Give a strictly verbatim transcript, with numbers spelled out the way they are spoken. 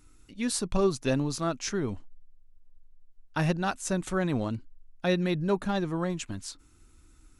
You supposed, then, was not true. I had not sent for anyone. I had made no kind of arrangements.